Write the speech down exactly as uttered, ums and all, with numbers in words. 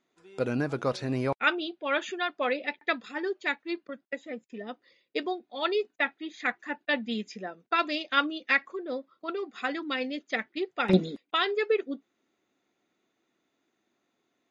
but I never got any. আমি পড়াশোনার পরে একটা ভালো চাকরির প্রত্যাশায় ছিলাম এবং অনেক চাকরির সাক্ষাৎকার দিয়েছিলাম, তবে আমি এখনো কোনো ভালো মাইনের চাকরি পাইনি। পাঞ্জাবের